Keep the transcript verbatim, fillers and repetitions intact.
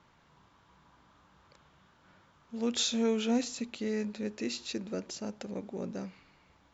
лучшие ужастики две тысячи двадцатого года